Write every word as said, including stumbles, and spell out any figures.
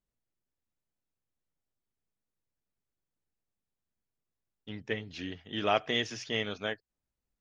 Entendi. E lá tem esses cânions, né?